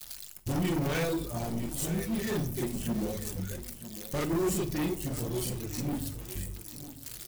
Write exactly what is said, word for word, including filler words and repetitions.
doing well. Um, it's really, and thank you, Lord, for that. But we also thank you for this opportunity.